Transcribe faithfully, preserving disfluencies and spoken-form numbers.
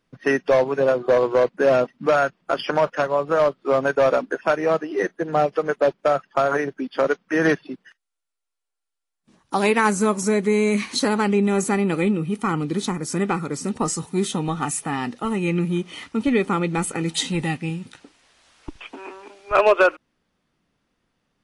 سید داوود رضازاده است و از شما تقاضای عاجزانه دارم به فریاد یه عده مردم بدبخت فقیر بیچاره برسید. آقای رزاق‌زاده، شنونده نازنین، آقای نوحی فرماندار شهرستان بهارستان پاسخگوی شما هستند. آقای نوحی ممکن بفرمایید مسئله چیه دقیق؟ من مجدد